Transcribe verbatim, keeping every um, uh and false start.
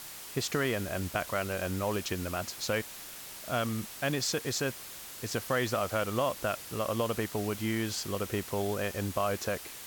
history and, and background and knowledge in the matter. So, um, and it's a, it's a it's a phrase that I've heard a lot, that a lot of people would use. A lot of people in, in biotech